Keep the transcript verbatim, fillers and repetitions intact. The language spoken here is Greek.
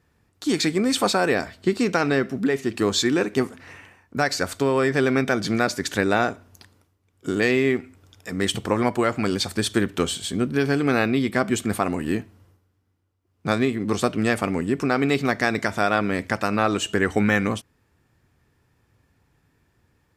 Και είχε ξεκινήσει φασαρία. Και εκεί ήταν που μπλέχθηκε και ο Σίλερ. Και εντάξει, αυτό ήθελε mental gymnastics τρελά. Λέει, εμείς το πρόβλημα που έχουμε λέει, σε αυτές τις περιπτώσεις είναι ότι δεν θέλουμε να ανοίγει κάποιος την εφαρμογή. Να ανοίγει μπροστά του μια εφαρμογή που να μην έχει να κάνει καθαρά με κατανάλωση περιεχομένου.